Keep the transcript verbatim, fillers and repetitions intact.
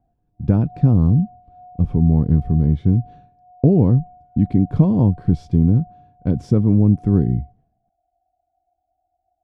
dot com uh, for more information, or you can call Christina at seven one three,